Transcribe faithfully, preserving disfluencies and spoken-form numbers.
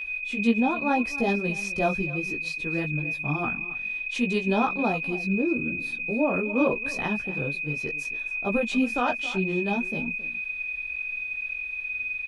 She did not like Stanley's stealthy visits to Redmond's farm. She did not like his moods or looks after those visits, of which he thought she knew nothing.